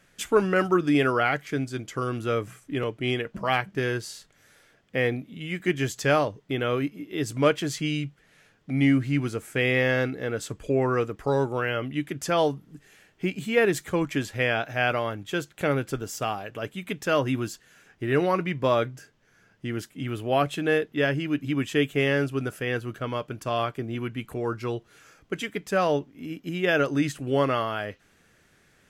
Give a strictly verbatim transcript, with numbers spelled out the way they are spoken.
just remember the interactions in terms of, you know, being at practice, and you could just tell, you know, as much as he knew he was a fan and a supporter of the program, you could tell he, he had his coach's hat, hat on just kind of to the side. Like, you could tell he was, he didn't want to be bugged. He was, he was watching it. Yeah. He would, he would shake hands when the fans would come up and talk, and he would be cordial, but you could tell he, he had at least one eye